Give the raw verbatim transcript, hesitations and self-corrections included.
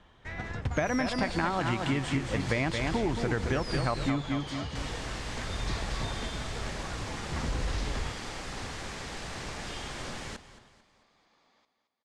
Betterment's technology gives you advanced tools that are built to help you